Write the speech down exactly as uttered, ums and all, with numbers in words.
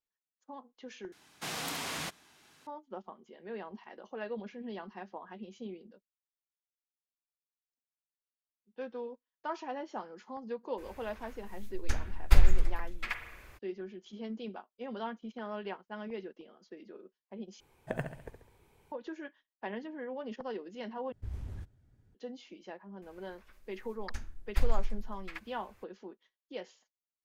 窗就是窗子的房间，没有阳台的。后来给我们升成阳台房，还挺幸运的。对，都当时还在想有窗子就够了，后来发现还是有个阳台，不然有点压抑，所以就是提前订吧，因为我们当时提前了两三个月就订了，所以就还挺幸运。或就是反正就是如果你收到邮件，他会争取一下，看看能不能被抽中，被抽到升舱，你一定要回复 yes。